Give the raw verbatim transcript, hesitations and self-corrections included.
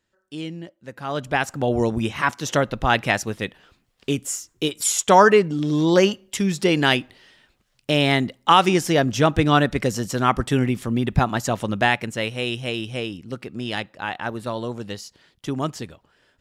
In the college basketball world, we have to start the podcast with it. It's it started late Tuesday night, and obviously I'm jumping on it because it's an opportunity for me to pat myself on the back and say, hey, hey, hey, look at me. I I, I was all over this two months ago.